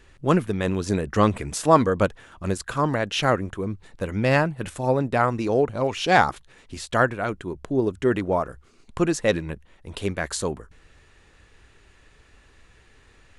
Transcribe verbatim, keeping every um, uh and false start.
One of the men was in a drunken slumber, but on his comrade shouting to him that a man had fallen down the old hell shaft, he started out to a pool of dirty water, put his head in it, and came back sober.